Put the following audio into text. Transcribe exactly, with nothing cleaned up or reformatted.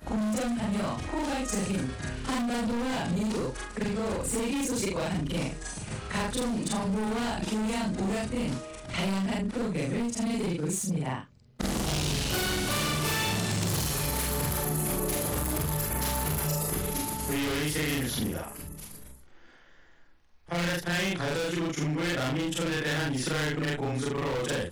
공정하며 포괄적인 한반도와 미국 그리고 세계 소식과 함께 각종 정보와 교양, 오락 등 다양한 프로그램을 전해드리고 있습니다. 브이오에이 세계 뉴스입니다. 팔레스타인 가자지구 중부의 난민촌에 대한 이스라엘군의 공습으로 어제